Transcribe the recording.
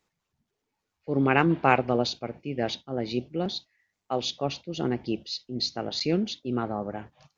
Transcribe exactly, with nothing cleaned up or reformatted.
Formaran part de les partides elegibles els costos en equips, instal·lacions i mà d'obra.